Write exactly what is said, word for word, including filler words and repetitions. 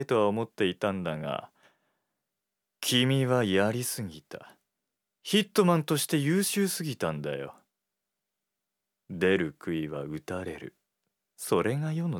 とは思っていたんだが、君はやりすぎた。ヒットマンとして優秀すぎたんだよ。出る杭は打たれる。それが世の